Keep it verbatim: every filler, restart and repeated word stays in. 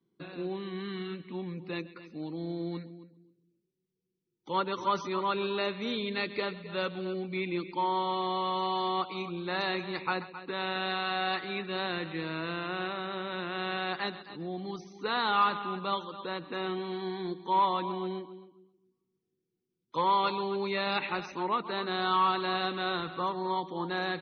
كنتم تكفرون قد خسر الذين كذبوا بلقاء الله حتى إذا جاءتهم الساعة بغتة قالوا قالوا يا حسرتنا على ما فرطنا